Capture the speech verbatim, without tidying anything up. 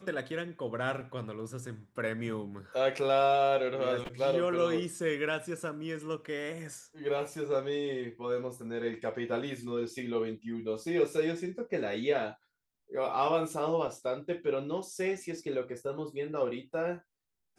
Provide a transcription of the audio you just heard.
te la quieran cobrar cuando lo usas en Premium. Ah, claro, hermano, claro. Yo lo pero hice, gracias a mí es lo que es. gracias a mí podemos tener el capitalismo del siglo veintiuno. Sí, o sea, yo siento que la I A ha avanzado bastante, pero no sé si es que lo que estamos viendo ahorita